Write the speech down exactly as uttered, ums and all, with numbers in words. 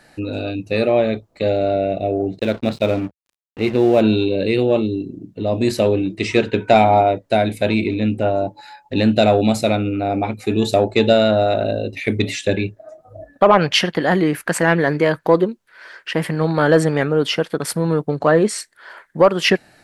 انت ايه رايك؟ آه، او قلت لك مثلا ايه هو ال... ايه هو ال- القميص او التيشيرت بتاع بتاع الفريق اللي انت اللي انت لو مثلا معاك فلوس او كده آه، تحب تشتريه؟ طبعا تيشيرت الاهلي في كاس العالم للانديه القادم، شايف ان هم لازم يعملوا تيشيرت تصميمه يكون كويس. وبرضه تيشيرت